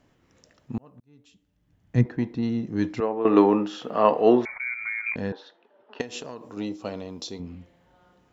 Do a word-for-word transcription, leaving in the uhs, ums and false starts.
Mortgage equity withdrawal loans are also as cash out refinancing.